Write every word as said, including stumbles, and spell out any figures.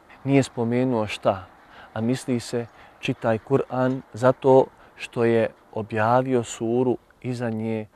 Nije spomenuo šta, a misli se čitaj Kur'an zato što je objavio suru iza nje